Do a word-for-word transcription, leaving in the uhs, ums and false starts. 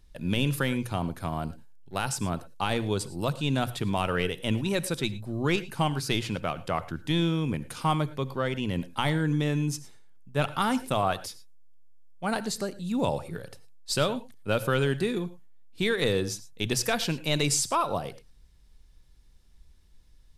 at Mainframe Comic-Con last month. I was lucky enough to moderate it, and we had such a great conversation about Doctor Doom and comic book writing and Ironmans that I thought, why not just let you all hear it? So, without further ado, here is a discussion and a spotlight